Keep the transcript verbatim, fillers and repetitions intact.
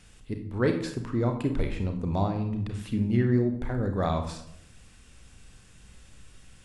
It breaks the preoccupation of the mind into funereal paragraphs.